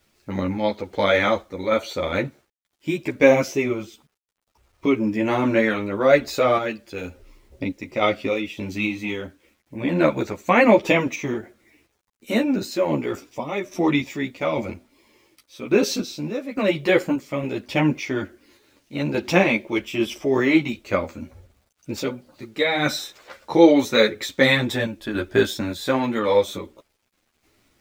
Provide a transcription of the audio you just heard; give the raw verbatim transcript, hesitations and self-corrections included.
I'm going to multiply out the left side. Heat capacity was put in denominator on the right side to make the calculations easier. And we end up with a final temperature in the cylinder, five forty-three Kelvin. So this is significantly different from the temperature in the tank, which is four eighty Kelvin. And so the gas cools that expands into the piston and cylinder also.